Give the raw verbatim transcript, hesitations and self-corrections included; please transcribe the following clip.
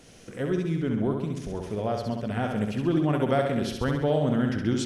But everything you've been working for for the last month and a half, and if you really want to go back into spring ball when they're introducing